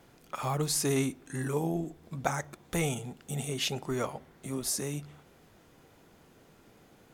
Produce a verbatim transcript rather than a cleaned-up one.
How to say low back pain in Haitian Creole? You will say